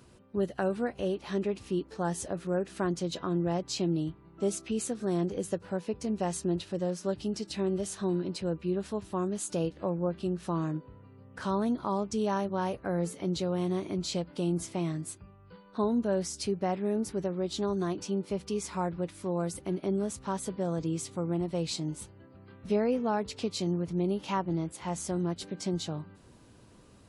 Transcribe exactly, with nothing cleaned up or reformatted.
With over eight hundred feet plus of road frontage on Red Chimney, this piece of land is the perfect investment for those looking to turn this home into a beautiful farm estate or working farm. Calling all DIYers and Joanna and Chip Gaines fans. Home boasts two bedrooms with original nineteen fifties hardwood floors and endless possibilities for renovations. Very large kitchen with many cabinets has so much potential.